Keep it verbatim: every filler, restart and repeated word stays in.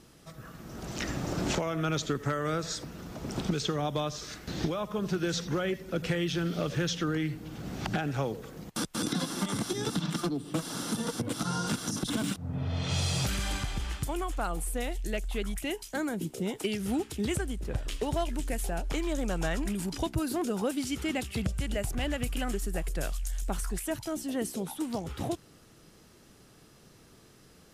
Foreign Minister Peres, Mister Abbas, welcome to this great occasion of history and hope. On en parle, c'est l'actualité, un invité, et vous, les auditeurs. Aurore Boukassa et Myri Maman, nous vous proposons de revisiter l'actualité de la semaine avec l'un de ses acteurs. Parce que certains sujets sont souvent trop